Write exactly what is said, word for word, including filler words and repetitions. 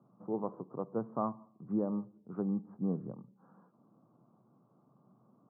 słowa Sokratesa: wiem, że nic nie wiem.